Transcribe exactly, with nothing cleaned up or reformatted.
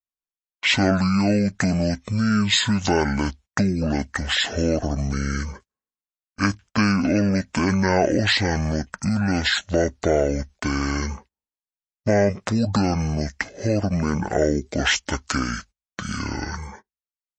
Se oli joutunut niin syvälle tuuletushormiin, ettei ollut enää osannut ylös vapauteen, vaan pudonnut hormin aukosta keittiöön.